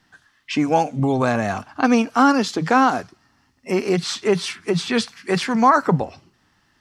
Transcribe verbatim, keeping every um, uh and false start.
She won't rule that out. I mean, honest to God, it's, it's, it's just, it's remarkable.